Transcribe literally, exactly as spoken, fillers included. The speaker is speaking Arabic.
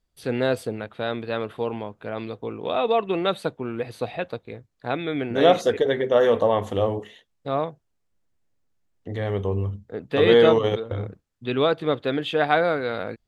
بس الناس انك فاهم بتعمل فورمه والكلام ده كله، وبرضه لنفسك ولصحتك يعني اهم من اي لنفسك شيء. كده كده، ايوه طبعا في الاول. اه. جامد والله. انت طب ايه ايه و... طب دلوقتي ما بتعملش اي حاجه